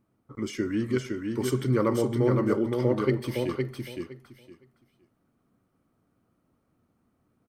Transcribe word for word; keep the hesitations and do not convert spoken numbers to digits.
Monsieur Huyghe, pour soutenir l'amendement numéro trente rectifié.